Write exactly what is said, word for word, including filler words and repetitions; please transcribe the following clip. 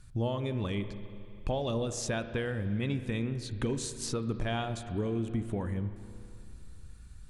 Long and late, Paul Ellis sat there, and many things, ghosts of the past, rose before him.